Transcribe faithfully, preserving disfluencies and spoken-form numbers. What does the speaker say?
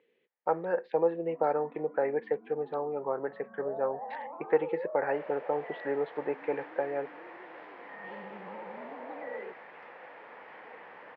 अब मैं समझ भी नहीं पा रहा हूँ कि मैं प्राइवेट सेक्टर में जाऊँ या गवर्नमेंट सेक्टर में जाऊँ। एक तरीके से पढ़ाई करता हूँ तो सिलेबस को देख के लगता है यार